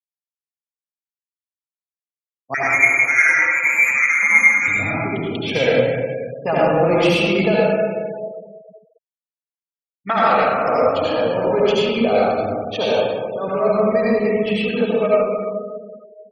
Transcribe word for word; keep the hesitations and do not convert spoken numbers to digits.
Cioè, siamo precipitati, ma cioè, siamo precipitati, cioè, siamo probabilmente in